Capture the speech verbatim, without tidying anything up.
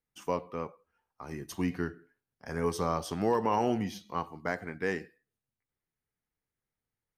was fucked up. Uh, he a tweaker. And there was uh, some more of my homies uh, from back in the day.